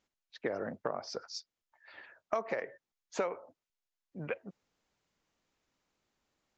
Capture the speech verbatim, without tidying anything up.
scattering process. Okay, so th